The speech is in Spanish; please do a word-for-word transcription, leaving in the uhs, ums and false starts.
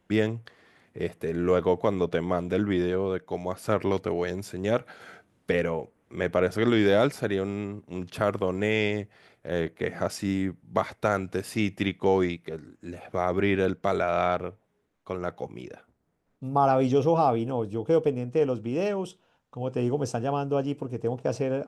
bien. Este, luego cuando te mande el video de cómo hacerlo te voy a enseñar, pero me parece que lo ideal sería un, un Chardonnay eh, que es así bastante cítrico y que les va a abrir el paladar con la comida. Maravilloso, Javi. No, yo quedo pendiente de los videos. Como te digo, me están llamando allí porque tengo que hacer